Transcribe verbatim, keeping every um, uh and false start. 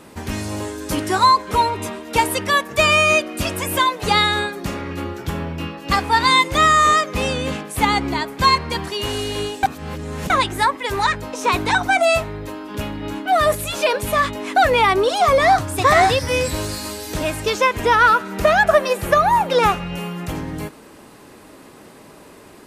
Tu te rends compte qu'à ses côtés, tu te sens bien. Avoir un ami, ça n'a pas de prix. Par exemple, moi, j'adore voler. Moi aussi, j'aime ça. On est amis, alors? C'est ah. un début. Qu'est-ce que j'adore? Peindre mes ongles.